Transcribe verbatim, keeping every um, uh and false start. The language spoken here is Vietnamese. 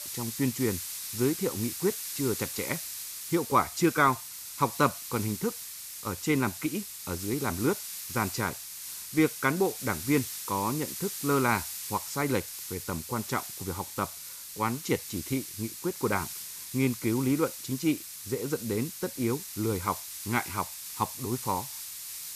trong tuyên truyền, giới thiệu nghị quyết chưa chặt chẽ, hiệu quả chưa cao, học tập còn hình thức, ở trên làm kỹ, ở dưới làm lướt, dàn trải. Việc cán bộ, đảng viên có nhận thức lơ là hoặc sai lệch về tầm quan trọng của việc học tập, quán triệt chỉ thị, nghị quyết của Đảng, nghiên cứu lý luận chính trị dễ dẫn đến tất yếu lười học, ngại học, học đối phó.